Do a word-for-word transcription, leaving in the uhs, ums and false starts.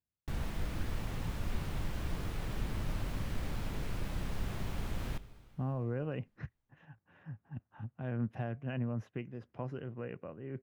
Oh, really? I haven't heard anyone speak this positively about the